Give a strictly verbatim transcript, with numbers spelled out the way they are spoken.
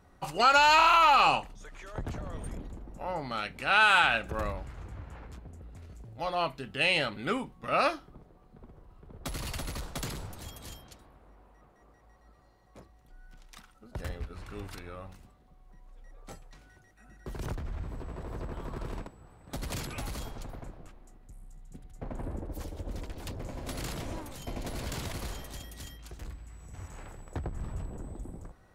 One off! Securing Charlie. Oh my god, bro. One off the damn nuke, bruh. This game is goofy, y'all.